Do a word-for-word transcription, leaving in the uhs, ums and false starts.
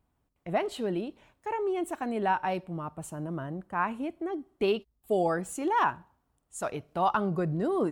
Eventually, karamihan sa kanila ay pumapasa naman kahit nag-take four sila. So ito ang good news.